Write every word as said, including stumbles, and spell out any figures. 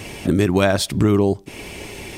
The Midwest, brutal.